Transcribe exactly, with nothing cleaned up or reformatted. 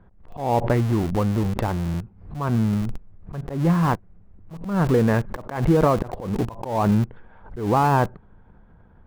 พอไปอยู่บนดวงจันทร์มันมันจะยากมากๆเลยนะกับการที่เราจะขนอุปกรณ์หรือว่า